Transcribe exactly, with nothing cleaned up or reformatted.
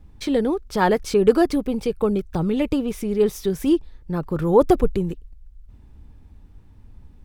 మనుషులను చాలా చెడుగా చూపించే కొన్ని తమిళ టీవీ సీరియల్స్ చూసి నాకు రోత పుట్టింది.